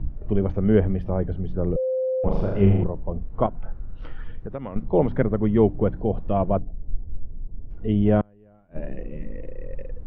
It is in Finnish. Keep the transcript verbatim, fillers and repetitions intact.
tuli vasta myöhemmistä aikaisemmista tällöin Euroopan Cup. Ja tämä on nyt kolmas kerta, kun joukkueet kohtaavat. Ja, ja